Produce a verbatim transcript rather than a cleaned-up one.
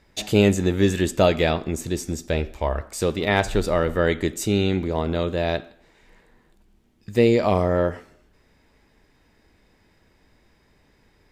cans in the visitors' dugout in Citizens Bank Park. So the Astros are a very good team. We all know that. They are